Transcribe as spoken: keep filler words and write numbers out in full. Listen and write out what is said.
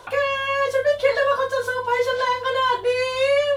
แกฉันไม่คิดเลยว่าเขาจะเซอร์ไพรส์ฉันแรงขนาดนี้